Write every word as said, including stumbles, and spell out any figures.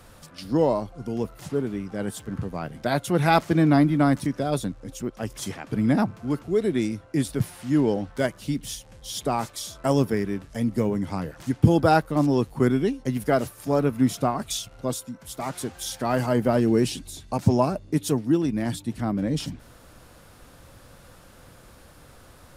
draw the liquidity that it's been providing. That's what happened in ninety-nine, two thousand. It's what I see happening now. Liquidity is the fuel that keeps stocks elevated and going higher. You pull back on the liquidity and you've got a flood of new stocks, plus the stocks at sky high valuations up a lot. It's a really nasty combination.